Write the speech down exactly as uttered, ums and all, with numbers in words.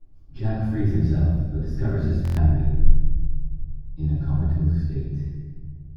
Jack frees himself, but discovers his family in a comatose state.